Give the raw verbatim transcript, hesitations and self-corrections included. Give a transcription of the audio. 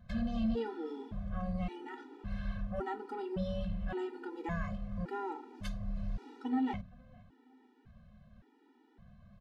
ที่นี่นี่โอ้โหเอาไงนะโบนัสมันก็ไม่มีอะไรมันก็ไม่ได้มันก็ก็นั่นแหละ